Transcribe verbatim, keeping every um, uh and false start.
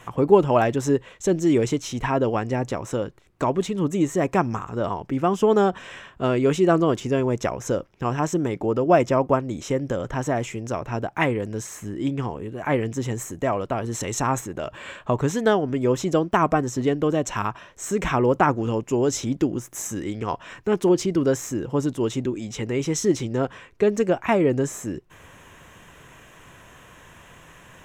回过头来就是甚至有一些其他的玩家角色搞不清楚自己是来干嘛的哦。比方说呢，呃，游戏当中有其中一位角色，然后他是美国的外交官李先德，他是来寻找他的爱人的死因哦，爱人之前死掉了，到底是谁杀死的？好，可是呢，我们游戏中大半的时间都在查斯卡罗大骨头卓奇笃死因哦。那卓奇笃的死，或是卓奇笃以前的一些事情呢，跟这个爱人的死